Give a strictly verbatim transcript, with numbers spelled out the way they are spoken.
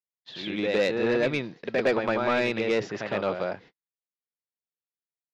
It's really bad. Uh, I mean, at the back of my mind, I guess, is kind of uh,